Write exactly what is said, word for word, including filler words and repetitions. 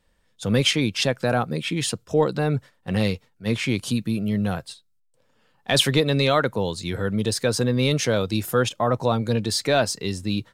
So make sure you check that out. Make sure you support them. And hey, make sure you keep eating your nuts. As for getting in the articles, you heard me discuss it in the intro. The first article I'm going to discuss is the